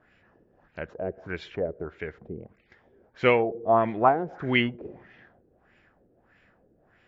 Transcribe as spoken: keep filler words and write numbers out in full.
That's Exodus chapter fifteen. So um, last week,